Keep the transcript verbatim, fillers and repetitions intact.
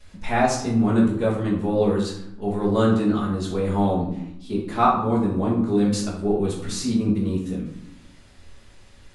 passed in one of the government volors over London on his way home. He had caught more than one glimpse of what was proceeding beneath him.